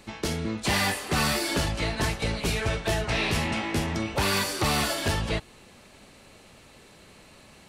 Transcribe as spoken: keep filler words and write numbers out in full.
Just one look and I can hear a bell ring. One more look and